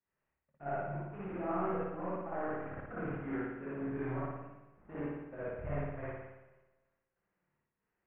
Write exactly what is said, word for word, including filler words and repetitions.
Uh, moving beyond the coronavirus years that we've been running since the pandemic